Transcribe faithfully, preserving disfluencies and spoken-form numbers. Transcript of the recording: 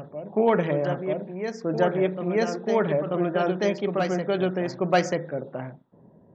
Code है यहाँ पर, तो जब ये पी एस कोड है तो हम जानते हैं कि परपेंडिकुलर जो होता है इसको बाइसेक्ट करता है।